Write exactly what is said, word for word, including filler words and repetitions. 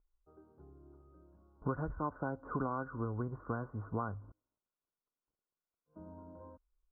Vertex offset too large when wind stress is one.